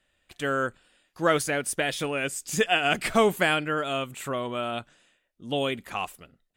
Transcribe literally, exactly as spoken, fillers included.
gross out specialist, uh, co-founder of Troma, Lloyd Kaufman.